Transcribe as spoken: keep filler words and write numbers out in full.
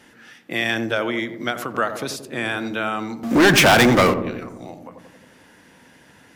And uh, we met for breakfast, and um, we were chatting about, you know,